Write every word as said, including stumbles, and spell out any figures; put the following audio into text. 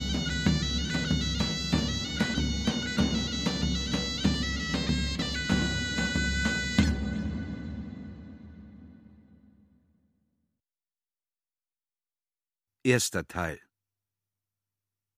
Erster Teil.